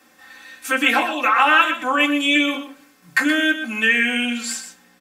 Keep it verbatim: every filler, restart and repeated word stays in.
For behold, I bring you good news